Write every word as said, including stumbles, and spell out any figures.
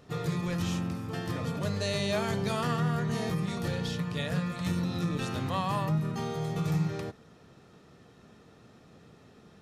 You wish, cause when they are gone, if you wish again, you lose them all.